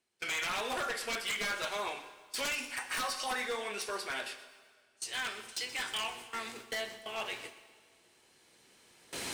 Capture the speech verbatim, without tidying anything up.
I mean, I want her to explain to you guys at home. Sweetie, how's Claudia going in this first match? Um, she's got off from dead body.